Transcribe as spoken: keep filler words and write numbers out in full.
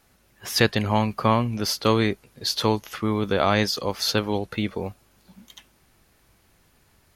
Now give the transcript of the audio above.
Set in Hong Kong, the story is told through the eyes of several people.